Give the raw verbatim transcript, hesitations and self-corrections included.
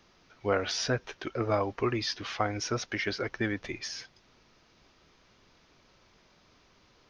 were set to allow police to find suspicious activities.